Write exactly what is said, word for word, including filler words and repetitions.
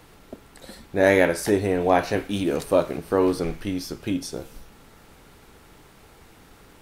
Now I gotta sit here and watch him eat a fucking frozen piece of pizza.